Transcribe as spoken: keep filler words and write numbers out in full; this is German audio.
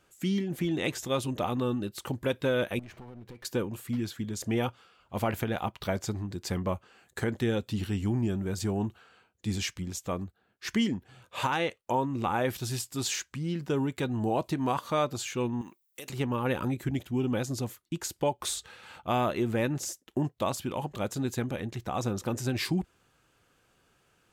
vielen, vielen Extras, unter anderem jetzt komplette eingesprochene Texte und vieles, vieles mehr. Auf alle Fälle ab dreizehnten Dezember könnt ihr die Reunion-Version dieses Spiels dann spielen. High on Life, das ist das Spiel der Rick and Morty Macher, das schon etliche Male angekündigt wurde, meistens auf Xbox äh, Events, und das wird auch am dreizehnten Dezember endlich da sein. Das Ganze ist ein Shoot.